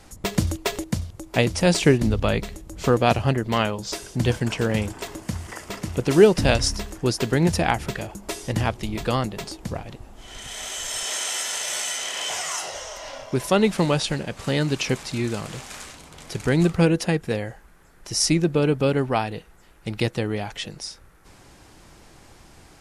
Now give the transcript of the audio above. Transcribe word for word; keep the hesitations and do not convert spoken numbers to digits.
I had test-ridden the bike for about one hundred miles in different terrain, but the real test was to bring it to Africa and have the Ugandans ride it. With funding from Western, I planned the trip to Uganda, to bring the prototype there, to see the Boda Boda ride it, and get their reactions.